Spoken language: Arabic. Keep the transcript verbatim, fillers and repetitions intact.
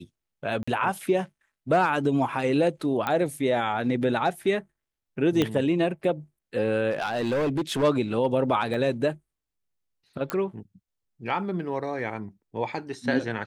بالعافيه بعد محايلته، عارف يعني بالعافيه رضي مم. يخليني اركب آه اللي هو البيتش باجي اللي هو باربع عجلات ده، فاكره؟ يا عم من وراه يا عم، هو حد لا استأذن